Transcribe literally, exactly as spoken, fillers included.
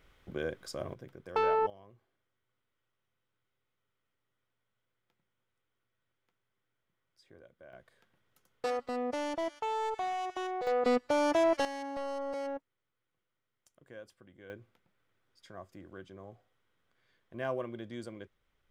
a bit because I don't think that they're that long. Let's hear that back. Okay, that's pretty good. Let's turn off the original. And now what I'm going to do is I'm going to